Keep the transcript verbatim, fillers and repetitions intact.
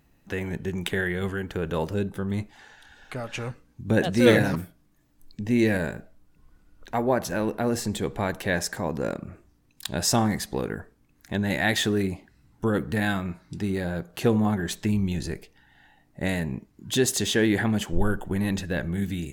thing that didn't carry over into adulthood for me. Gotcha. But That's the um, the uh, I watched I, I listened to a podcast called um, a Song Exploder, and they actually broke down the uh, Killmonger's theme music, and just to show you how much work went into that movie,